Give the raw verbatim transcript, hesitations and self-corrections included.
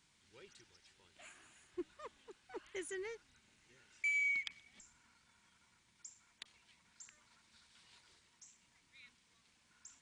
Way too much fun. Isn't it?